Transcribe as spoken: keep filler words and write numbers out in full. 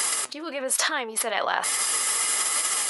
He will give us time, he said at last.